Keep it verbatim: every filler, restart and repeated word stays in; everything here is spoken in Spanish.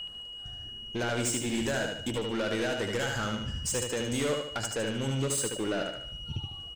La visibilidad y popularidad de Graham se extendió hasta el mundo secular.